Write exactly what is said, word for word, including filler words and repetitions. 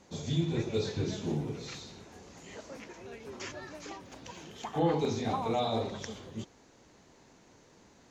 vidas das pessoas. Contas em atraso,